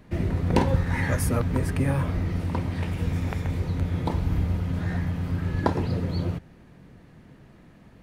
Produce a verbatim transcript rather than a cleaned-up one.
WhatsApp miss किया।